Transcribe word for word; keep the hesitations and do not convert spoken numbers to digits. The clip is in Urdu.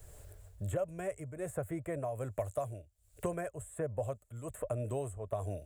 جب میں ابن صفی کے ناول پڑھتا ہوں تو میں اس سے بہت لطف اندوز ہوتا ہوں۔